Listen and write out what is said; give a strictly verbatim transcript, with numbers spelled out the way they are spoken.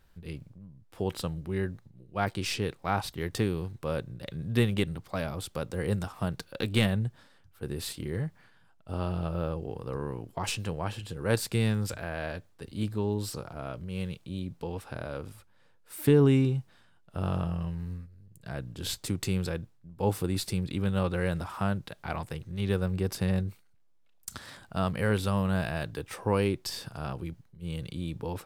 they pulled some weird, wacky shit last year too, but didn't get into playoffs. But they're in the hunt again for this year. Uh, well, the Washington Washington Redskins at the Eagles. Uh, me and E both have Philly. Um, I just two teams. I both of these teams, even though they're in the hunt, I don't think neither of them gets in. Um, Arizona at Detroit. Uh, we me and E both